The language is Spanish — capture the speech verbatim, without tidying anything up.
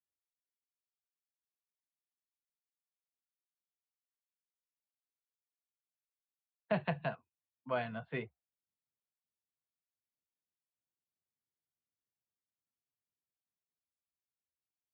Bueno, sí.